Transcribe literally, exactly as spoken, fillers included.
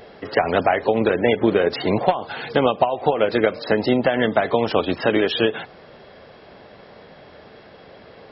讲了白宫的内部的情况，那么包括了这个曾经担任白宫首席策略师